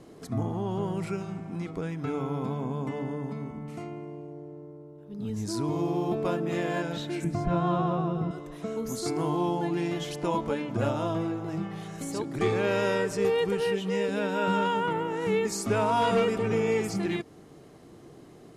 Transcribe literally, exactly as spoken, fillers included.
Может, не поймешь, внизу померший сад уснул лишь тополь-дальный, все грезит в вышине и ставит лист.